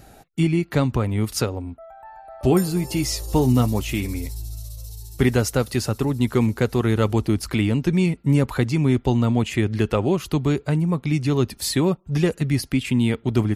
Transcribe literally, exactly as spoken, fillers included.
или компанию в целом. Пользуйтесь полномочиями. Предоставьте сотрудникам, которые работают с клиентами, необходимые полномочия для того, чтобы они могли делать все для обеспечения удовлетворения